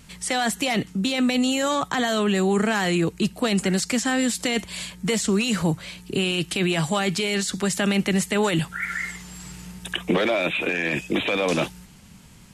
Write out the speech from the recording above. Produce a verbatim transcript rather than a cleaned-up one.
Sebastián, bienvenido a la W Radio y cuéntenos qué sabe usted de su hijo eh, que viajó ayer supuestamente en este vuelo. Buenas, eh, ¿cómo está Laura?